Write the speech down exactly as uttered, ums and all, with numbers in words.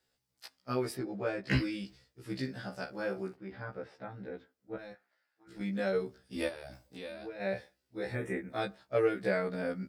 I always think, well, where do we, if we didn't have that, where would we have a standard? Where would we know yeah, yeah. where we're heading? I, I wrote down um,